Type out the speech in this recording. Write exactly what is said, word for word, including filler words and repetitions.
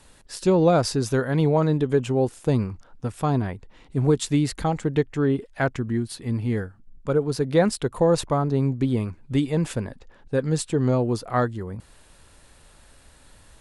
Still less is there any one individual thing, the finite, in which these contradictory attributes inhere. But it was against a corresponding being, the infinite, that Mister Mill was arguing.